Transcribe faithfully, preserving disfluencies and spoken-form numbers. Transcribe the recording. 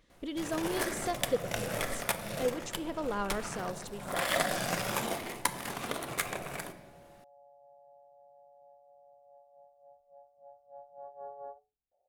but it is only a deceptive appearance, by which we have allowed ourselves to be frightened.